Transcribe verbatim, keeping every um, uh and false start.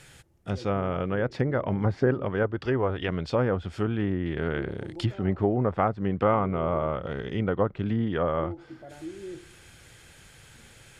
Altså, når jeg tænker om mig selv og hvad jeg bedriver, jamen så er jeg jo selvfølgelig øh, gift med min kone og far til mine børn og øh, en, der godt kan lide og